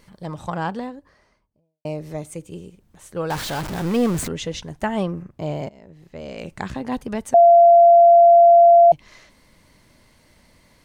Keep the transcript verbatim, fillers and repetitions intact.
למכון אדלר, ועשיתי מסלול להכשרת מאמנים, מסלול של שנתיים, וככה הגעתי בעצם